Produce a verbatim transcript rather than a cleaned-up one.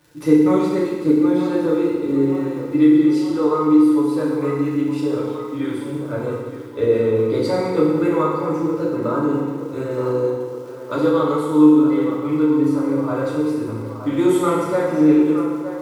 Teknolojide, teknolojide tabii e, birebir ilişkili olan bir sosyal medya diye bir şey var, biliyorsun. Hani e, geçen gün de bu benim aklıma çok takıldı. Hani e, acaba nasıl olurdu diye bunu da bir de seninle paylaşmak istedim. Biliyorsun artık herkesin elinde